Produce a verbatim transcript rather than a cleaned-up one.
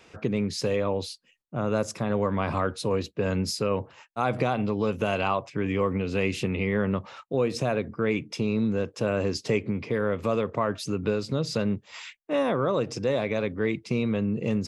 marketing, sales. Uh, that's kind of where my heart's always been. So I've gotten to live that out through the organization here, and always had a great team that uh, has taken care of other parts of the business. And yeah, really today I got a great team in, in